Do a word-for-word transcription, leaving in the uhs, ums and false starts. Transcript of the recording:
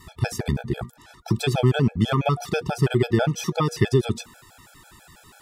발생했는데요. 국제사회는 미얀마 쿠데타 세력에 대한 추가 제재 조치